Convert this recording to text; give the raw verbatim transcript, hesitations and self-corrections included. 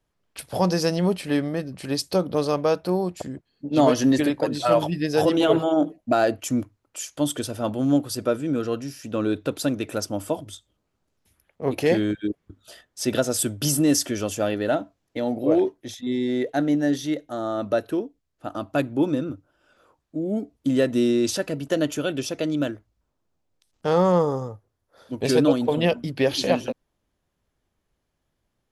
Tu prends des animaux, tu les mets, tu les stockes dans un bateau, tu... Non, je J'imagine ne les que les stocke pas. conditions de vie Alors, des animaux, elles- premièrement, bah, tu me- je pense que ça fait un bon moment qu'on s'est pas vu, mais aujourd'hui, je suis dans le top cinq des classements Forbes. Et Ok. que c'est grâce à ce business que j'en suis arrivé là. Et en Ouais. gros, j'ai aménagé un bateau, enfin un paquebot même, où il y a des chaque habitat naturel de chaque animal. Ah. Mais Donc euh, ça doit non, te ils ne sont. revenir hyper je- cher. je-